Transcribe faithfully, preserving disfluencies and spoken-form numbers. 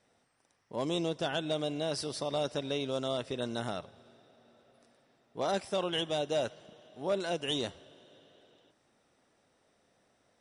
ومنه تعلم الناس صلاة الليل ونوافل النهار. وأكثر العبادات والأدعية